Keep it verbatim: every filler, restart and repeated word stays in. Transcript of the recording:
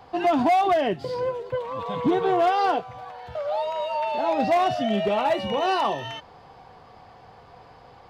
Mahowicz! Give it up! That was awesome, you guys. Wow!